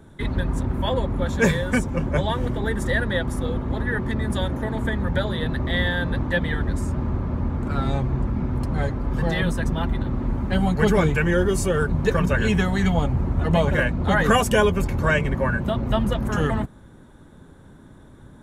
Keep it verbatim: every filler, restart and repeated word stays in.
Bateman's follow-up question is, along with the latest anime episode, what are your opinions on Chronofane Rebellion and Demiurgus? Um, all right, the Deus Ex Machina. Everyone quickly. Which one, Demiurgus or De Chrono Tiger? Either, either one. Or both. Okay. All right. Cross Gallop is crying in the corner. Th thumbs up for Chronofane.